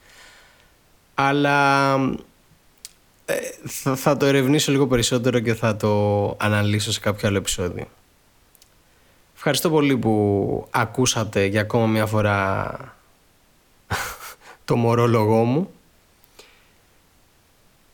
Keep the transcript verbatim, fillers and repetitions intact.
Αλλά ε, θα, θα το ερευνήσω λίγο περισσότερο και θα το αναλύσω σε κάποιο άλλο επεισόδιο. Ευχαριστώ πολύ που ακούσατε για ακόμα μια φορά το μωρόλογό μου.